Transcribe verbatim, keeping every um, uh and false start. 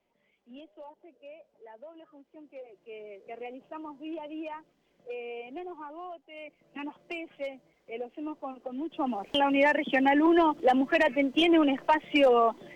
Y eso hace que la doble función que, que, que realizamos día a día eh, no nos agote, no nos pese, eh, lo hacemos con, con mucho amor. En la Unidad Regional uno, la mujer tiene un espacio